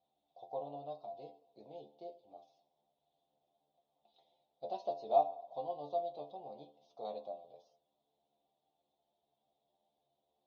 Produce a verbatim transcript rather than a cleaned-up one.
心の中でうめいています。私たちはこの望みとともに救われたのです。